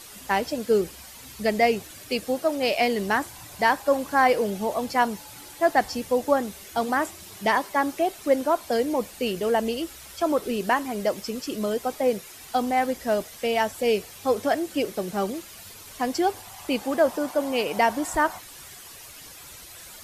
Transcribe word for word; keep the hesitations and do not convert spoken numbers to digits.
tái tranh cử. Gần đây, tỷ phú công nghệ Elon Musk đã công khai ủng hộ ông Trump. Theo tạp chí Phố Quân, ông Musk đã cam kết quyên góp tới một tỷ đô la Mỹ cho một ủy ban hành động chính trị mới có tên America pê a xê, hậu thuẫn cựu Tổng thống. Tháng trước, tỷ phú đầu tư công nghệ David Sacks